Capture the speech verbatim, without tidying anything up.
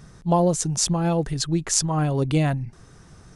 Mollison smiled his weak smile again.